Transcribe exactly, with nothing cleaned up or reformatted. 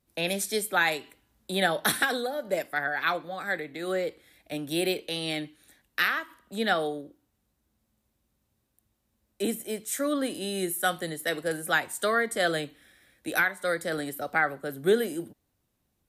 And it's just like, you know, I love that for her. I want her to do it and get it. And I, you know, it's, it truly is something to say, because it's like storytelling, the art of storytelling is so powerful, because really